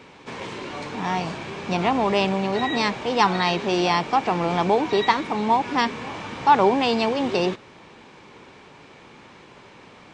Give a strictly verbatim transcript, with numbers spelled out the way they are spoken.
Rồi, nhìn rất màu đen luôn nha quý khách nha. Cái dòng này thì có trọng lượng là bốn chỉ tám phân mốt ha. Có đủ ni nha quý anh chị.